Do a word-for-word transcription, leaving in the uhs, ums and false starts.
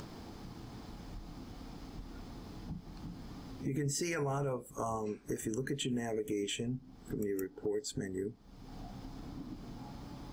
You can see a lot of, um, if you look at your navigation from your reports menu,